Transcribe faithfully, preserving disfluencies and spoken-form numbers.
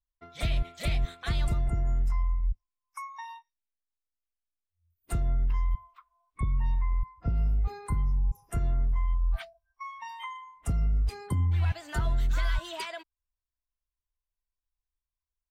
Yeah, yeah, I am a